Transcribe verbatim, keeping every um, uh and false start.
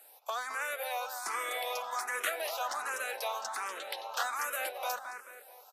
Hoy me veo solo porque yo me llamo desde el downtown. Dejo de ver